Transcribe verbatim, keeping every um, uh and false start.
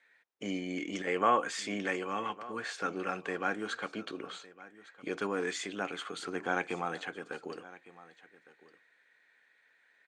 Y, y la llevaba, sí, la llevaba puesta durante varios capítulos. Yo te voy a decir la respuesta de cara quemada, chaqueta de cuero.